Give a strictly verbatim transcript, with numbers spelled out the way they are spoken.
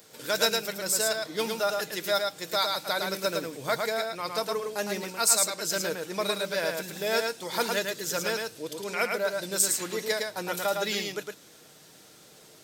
غدا في المساء يمضى اتفاق قطاع التعليم الثانوي، وهكا نعتبر أني من أصعب الأزمات اللي مرنا بها في البلاد تحل هذه الأزمات وتكون عبرة للناس الكل أن قادرين